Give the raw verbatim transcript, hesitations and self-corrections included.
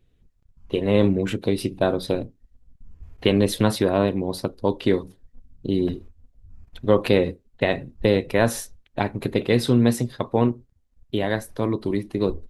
Tiene mucho que visitar, o sea, tienes una ciudad hermosa, Tokio, y creo que te, te quedas, aunque te quedes un mes en Japón y hagas todo lo turístico,